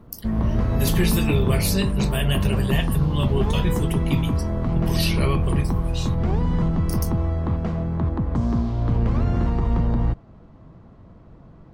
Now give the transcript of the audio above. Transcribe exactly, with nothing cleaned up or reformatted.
Després de graduar-se, es va anar a treballar en un laboratori fotoquímic, on processava pel·lícules.